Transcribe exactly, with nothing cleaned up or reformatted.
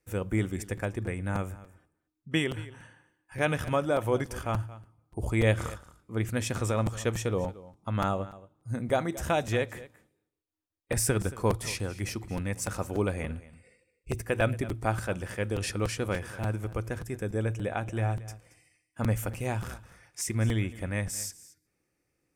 עבר ביל והסתכלתי בעיניו. ביל, היה נחמד לעבוד איתך. הוא חייך, ולפני שחזר למחשב שלו, אמר, גם איתך, ג'ק. עשר דקות שהרגישו כמו נצח עברו להן. התקדמתי בפחד לחדר שלוש שבע אחת ופתחתי את הדלת לאט לאט. המפקח סימן לי להיכנס.